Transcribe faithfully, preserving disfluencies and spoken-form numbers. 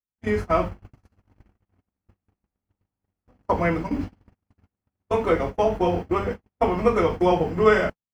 พี่ครับทำไมมันต้องต้องเกิดกับครอบครัวผมด้วยทำไมมันต้องเกิดกับตัวผมด้วยอ่ะ